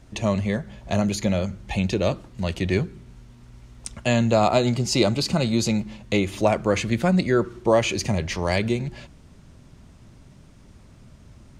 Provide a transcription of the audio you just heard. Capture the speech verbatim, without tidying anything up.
tone here, and I'm just going to paint it up like you do. And uh, you can see I'm just kind of using a flat brush. If you find that your brush is kind of dragging,